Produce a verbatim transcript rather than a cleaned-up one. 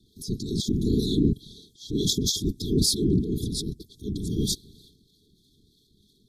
מצאתי איזשהו גרעין שיש לו שליטה מסוימת באופן זאת, הדבר הזה.